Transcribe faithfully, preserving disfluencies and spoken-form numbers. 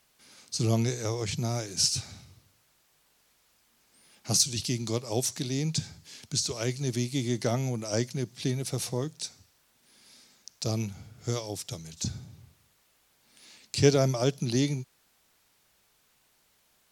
solange er euch nahe ist. Hast du dich gegen Gott aufgelehnt? Bist du eigene Wege gegangen und eigene Pläne verfolgt? Dann hör auf damit. Kehr deinem alten Leben